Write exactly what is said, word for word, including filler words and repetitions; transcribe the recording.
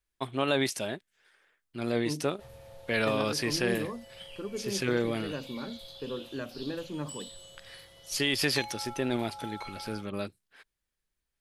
No, no la he visto, ¿eh? No la he Mm, visto, Te la pero sí se, recomiendo. Creo que sí tiene se tres ve bueno. entregas más, pero la primera es una joya. Sí, sí es cierto, sí tiene más películas, es verdad.